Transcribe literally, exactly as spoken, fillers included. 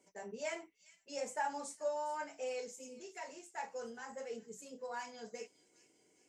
también. Y estamos con el sindicalista con más de veinticinco años de